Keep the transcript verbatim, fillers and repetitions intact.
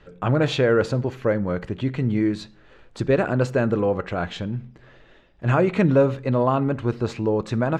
I'm going to share a simple framework that you can use to better understand the law of attraction and how you can live in alignment with this law to manifest